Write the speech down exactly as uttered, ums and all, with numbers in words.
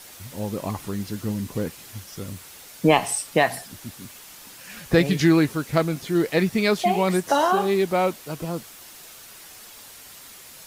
all the offerings are going quick. So yes, yes. Thank Great. you, Julie, for coming through. Anything else Thanks, you wanted to Bob. say about about